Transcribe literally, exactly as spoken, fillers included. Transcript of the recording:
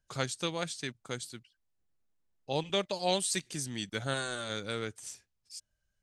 Kaçta başlayıp kaçta? on dört on sekiz miydi? Ha, evet.